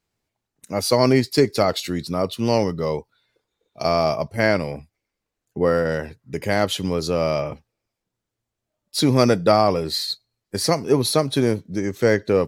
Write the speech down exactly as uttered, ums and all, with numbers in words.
I saw on these TikTok streets not too long ago uh, a panel where the caption was uh, two hundred dollars. It's something. It was something to the, the effect of